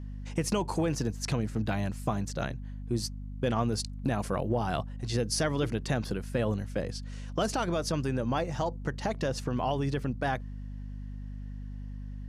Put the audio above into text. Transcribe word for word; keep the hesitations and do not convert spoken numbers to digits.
It's no coincidence it's coming from Dianne Feinstein, who's been on this now for a while, and she's had several different attempts that have failed in her face. Let's talk about something that might help protect us from all these different back...